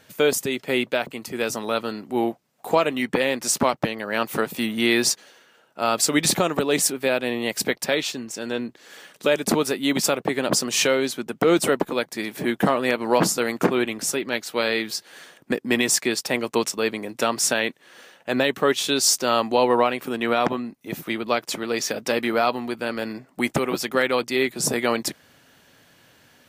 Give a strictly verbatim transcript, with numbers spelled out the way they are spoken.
First E P back in two thousand eleven. Well, quite a new band despite being around for a few years. Uh, so we just kind of released it without any expectations. And then later towards that year, we started picking up some shows with the Birds Rebel Collective, who currently have a roster including Sleep Makes Waves, Meniscus, Tangled Thoughts of Leaving, and Dumb Saint. And they approached us um, while we're writing for the new album if we would like to release our debut album with them. And we thought it was a great idea because they're going to